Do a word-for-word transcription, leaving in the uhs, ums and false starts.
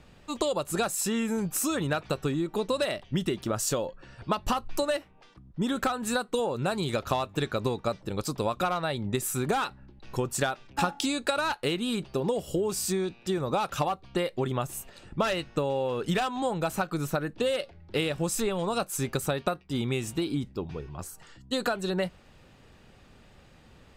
討伐がシーズンツーになったということで見ていきましょう。まあ、パッとね、見る感じだと何が変わってるかどうかっていうのがちょっとわからないんですが、こちら、下級からエリートの報酬っていうのが変わっております。まあ、えっと、いらんもんが削除されて、えー、欲しいものが追加されたっていうイメージでいいと思います。っていう感じでね、